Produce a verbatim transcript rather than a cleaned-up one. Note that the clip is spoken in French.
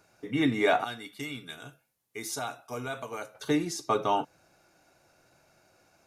Il y a Annie Keene et sa collaboratrice pendant